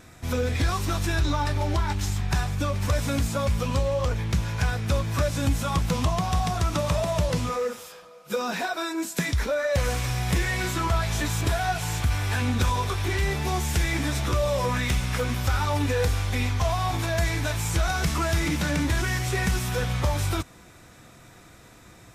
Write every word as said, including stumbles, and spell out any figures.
The hills melted like wax at the presence of the Lord, at the presence of the Lord of the whole earth. The heavens declare His righteousness, and all the people see His glory. Confounded be all they that serve graven images that boast of